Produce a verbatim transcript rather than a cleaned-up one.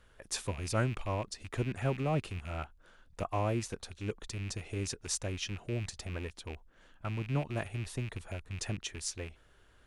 Yet, for his own part, he couldn't help liking her. The eyes that had looked into his at the station haunted him a little, and would not let him think of her contemptuously.